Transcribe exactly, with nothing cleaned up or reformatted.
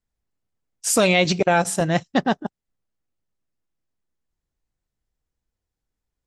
Sonhar é de graça, né?